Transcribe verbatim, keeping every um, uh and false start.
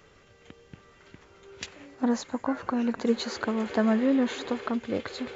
распаковка электрического автомобиля что в комплекте